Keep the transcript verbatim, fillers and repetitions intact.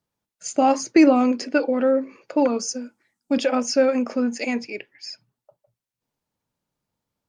Sloths belong to the order Pelosa, which also includes anteaters.